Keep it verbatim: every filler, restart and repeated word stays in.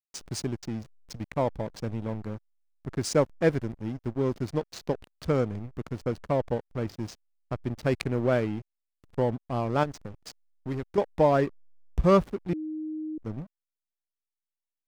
facilities to be car parks any longer, because self-evidently the world has not stopped turning because those car park places have been taken away from our landscapes. We have got by perfectly them